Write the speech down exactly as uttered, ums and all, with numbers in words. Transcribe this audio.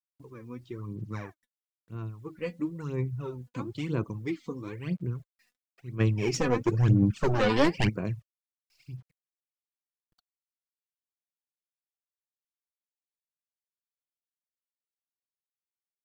bảo vệ môi trường và à, vứt rác đúng nơi hơn, thậm chí là còn biết phân loại rác nữa. Thì mày nghĩ sao về tình hình phân loại rác hiện tại?